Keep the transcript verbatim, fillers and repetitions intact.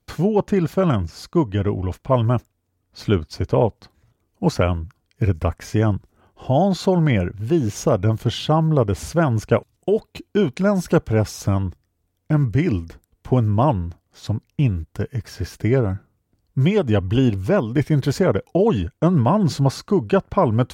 Två tillfällen skuggade Olof Palme. Slutcitat. Och sen är det dags igen. Hans Holmér visar den församlade svenska och utländska pressen en bild på en man som inte existerar. Media blir väldigt intresserade. Oj, en man som har skuggat Palme